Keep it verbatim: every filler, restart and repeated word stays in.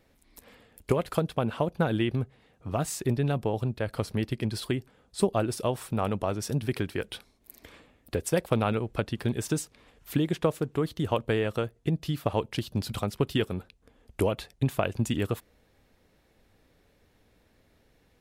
Dort konnte man hautnah erleben, was in den Laboren der Kosmetikindustrie so alles auf Nanobasis entwickelt wird. Der Zweck von Nanopartikeln ist es, Pflegestoffe durch die Hautbarriere in tiefe Hautschichten zu transportieren. Dort entfalten sie ihre